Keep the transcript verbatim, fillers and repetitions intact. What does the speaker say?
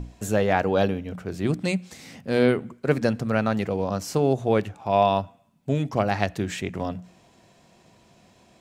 ezzel járó előnyökhöz jutni. Röviden tömören annyira van szó, hogy ha munka lehetőség van